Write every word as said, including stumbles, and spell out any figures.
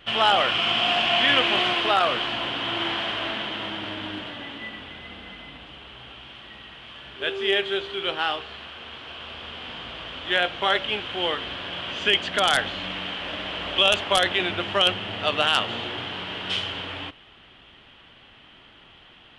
Flowers. Beautiful flowers. That's the entrance to the house. You have parking for six cars, plus parking in the front of the house.